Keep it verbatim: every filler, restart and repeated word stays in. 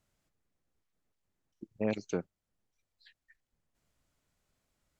Cierto.